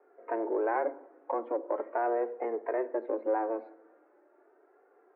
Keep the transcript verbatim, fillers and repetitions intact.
rectangular con soportales en tres de sus lados.